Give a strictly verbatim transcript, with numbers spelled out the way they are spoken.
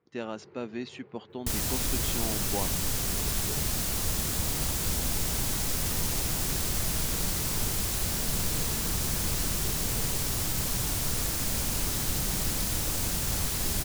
Terrasse pavée supportant des constructions en bois.